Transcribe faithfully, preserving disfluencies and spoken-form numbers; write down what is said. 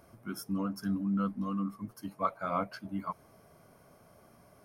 Bis neunzehnhundertneunundfünfzig war Karatschi die Hauptstadt.